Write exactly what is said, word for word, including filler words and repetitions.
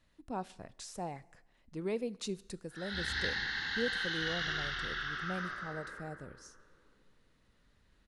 Perfect, sack. The Raven Chief took a slender stick, beautifully ornamented with many colored feathers.